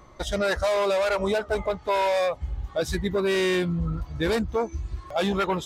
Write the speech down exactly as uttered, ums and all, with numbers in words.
Ha dejado la vara muy alta en cuanto a ese tipo de, de eventos. Hay un reconocimiento